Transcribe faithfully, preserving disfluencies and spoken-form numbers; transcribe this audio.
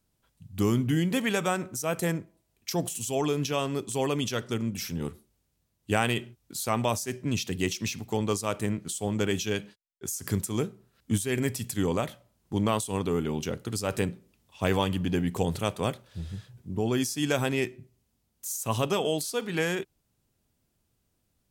Döndüğünde bile ben zaten çok zorlanacağını, zorlamayacaklarını düşünüyorum. Yani sen bahsettin işte, geçmişi bu konuda zaten son derece sıkıntılı. Üzerine titriyorlar. Bundan sonra da öyle olacaktır. Zaten hayvan gibi de bir kontrat var. Hı hı. Dolayısıyla hani sahada olsa bile